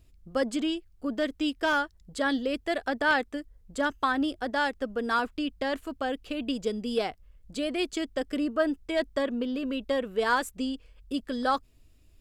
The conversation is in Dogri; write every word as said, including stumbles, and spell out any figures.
बज्जरी, कुदरती घाऽ जां लेतर अधारत जां पानी अधारत बनावटी टर्फ पर खेढी जंदी ऐ, जेह्‌दे च तकरीबन तेअत्तर मिलीमीटर व्यास दी इक लाॅक